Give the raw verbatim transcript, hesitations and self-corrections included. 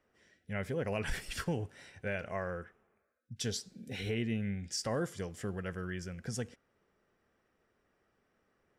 you know, I feel like a lot of people that are just hating Starfield for whatever reason, because like